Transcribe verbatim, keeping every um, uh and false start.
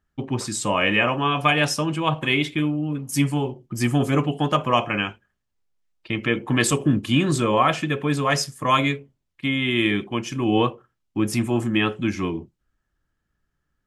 por si só. Ele era uma variação de War três que o desenvol... desenvolveram por conta própria, né? Quem pe- começou com Ginzo, eu acho, e depois o Ice Frog que continuou o desenvolvimento do jogo.